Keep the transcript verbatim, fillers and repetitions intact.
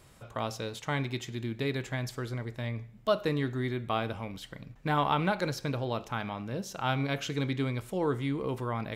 process, trying to get you to do data transfers and everything, but then you're greeted by the home screen. Now, I'm not going to spend a whole lot of time on this. I'm actually going to be doing a full review over on